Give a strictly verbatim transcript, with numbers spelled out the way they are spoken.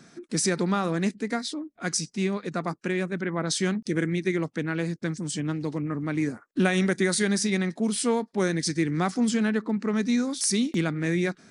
que se ha tomado en este caso, ha existido etapas previas de preparación que permite que los penales estén funcionando con normalidad. Las investigaciones siguen en curso, pueden existir más funcionarios comprometidos, sí, y las medidas